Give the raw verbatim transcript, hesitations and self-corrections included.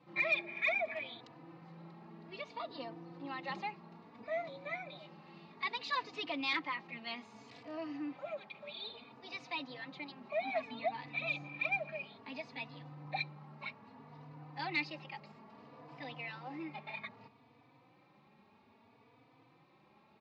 I'm hungry. We just fed you. You want to dress her? Mommy, Mommy. I think she'll have to take a nap after this. Food, please. We just fed you. I'm turning, I'm pressing your buttons. I'm hungry. I just fed you. Oh, now she has hiccups. Silly girl.